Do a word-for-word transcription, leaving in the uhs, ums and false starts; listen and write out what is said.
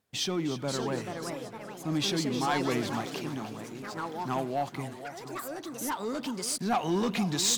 show you a better way. Let me show you my ways, my kingdom ways. Now walk in it. He's not looking to. He's not looking to.